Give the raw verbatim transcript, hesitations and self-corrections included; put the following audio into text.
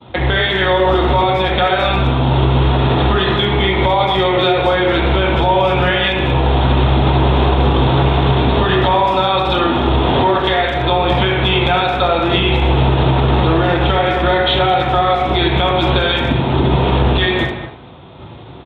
Barrier over to Fogneck Island. Pretty soupy and foggy over that way, but it's been blowing and raining. It's pretty calm now, so the forecast is only fifteen knots out of the east. So we're going to try a direct shot across and get a compass heading.